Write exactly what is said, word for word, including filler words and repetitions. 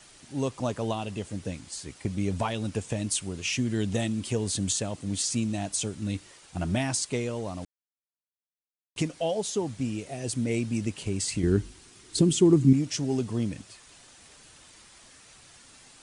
look like a lot of different things. It could be a violent offense where the shooter then kills himself, and we've seen that certainly on a mass scale. On a it can also be, as may be the case here, some sort of mutual agreement.